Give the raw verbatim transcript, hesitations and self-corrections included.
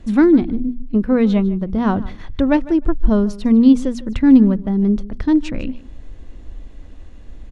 Vernon, encouraging the doubt, directly proposed her niece's returning with them into the country.